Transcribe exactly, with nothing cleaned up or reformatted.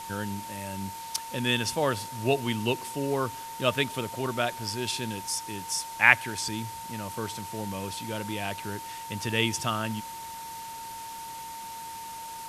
and and and then as far as what we look for, you know, I think for the quarterback position, it's it's accuracy. You know, first and foremost, you got to be accurate in today's time. You,